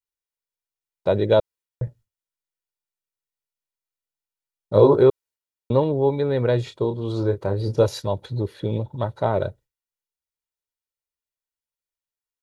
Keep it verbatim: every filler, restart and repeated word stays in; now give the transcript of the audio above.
Tá ligado? Eu, eu não vou me lembrar de todos os detalhes da sinopse do filme, mas, cara,